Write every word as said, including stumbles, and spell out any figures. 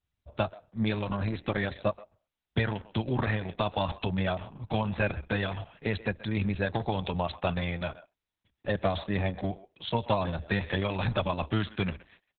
että milloin on historiassa peruttu urheilutapahtumia, konsertteja, estetty ihmisiä kokoontumasta, niin eipä ole siihen, kun sota-ajat ehkä jollain tavalla pystynyt